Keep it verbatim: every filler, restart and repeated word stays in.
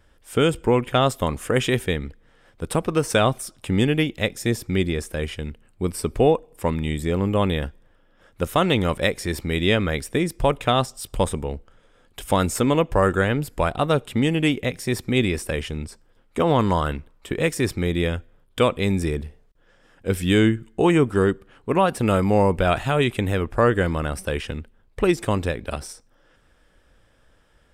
First broadcast on Fresh F M, the top of the South's community access media station, with support from New Zealand On Air. The funding of Access Media makes these podcasts possible. To find similar programs by other community access media stations, go online to access media dot n z. If you or your group would like to know more about how you can have a program on our station, please contact us.